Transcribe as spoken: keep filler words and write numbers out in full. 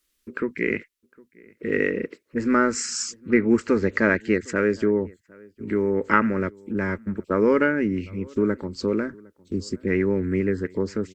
Creo que eh, es más de gustos de cada quien, ¿sabes? Yo, yo amo la, la computadora y, y tú la consola. Y sí te digo miles de cosas